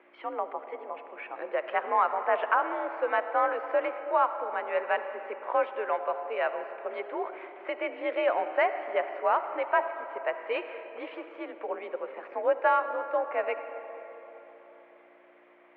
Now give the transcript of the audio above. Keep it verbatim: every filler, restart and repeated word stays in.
de l'emporter dimanche prochain. Eh bien, clairement, avantage Hamon ce matin. Le seul espoir pour Manuel Valls et ses proches de l'emporter avant ce premier tour, c'était de virer en tête hier soir. Ce n'est pas ce qui s'est passé. Difficile pour lui de refaire son retard, d'autant qu'avec